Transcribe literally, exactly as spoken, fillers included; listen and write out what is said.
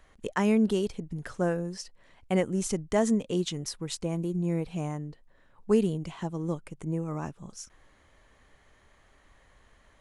The iron gate had been closed, and at least a dozen agents were standing near at hand, waiting to have a look at the new arrivals.